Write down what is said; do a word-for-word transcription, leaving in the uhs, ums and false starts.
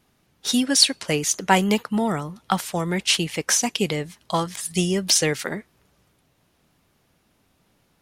He was replaced by Nick Morrell, a former chief executive of "The Observer".